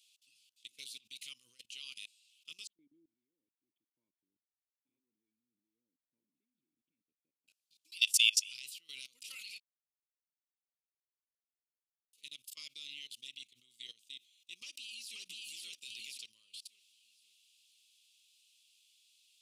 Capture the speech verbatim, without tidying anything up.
because it'll become a red giant. Unless we move the Earth, which is possible. How would we move the Earth? Well, it's easy. You can't defend that. I mean, it's easy. I threw it out We're there. Trying to get... In five billion years, maybe you can move the Earth. It might be easier to move the Earth than to get to Mars.